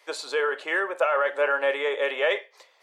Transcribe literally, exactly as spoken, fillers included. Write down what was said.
This is Eric here with Iraq Veteran eighty-eight eighty-eight.